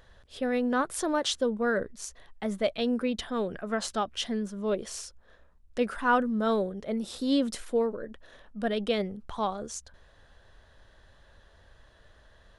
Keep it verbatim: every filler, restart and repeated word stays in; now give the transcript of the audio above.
hearing not so much the words as the angry tone of Rostopchin's voice. The crowd moaned and heaved forward, but again paused.